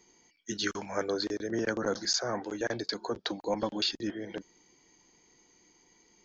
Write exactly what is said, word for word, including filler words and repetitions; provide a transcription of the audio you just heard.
igihe umuhanuzi yeremiya yaguraga isambu yanditse ko tugomba gushyira ibintu